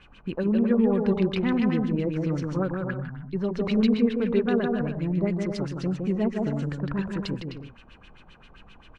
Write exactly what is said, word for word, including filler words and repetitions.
The only reward that you can give the excellent workman is opportunity for developing and exercising his excellent capacity.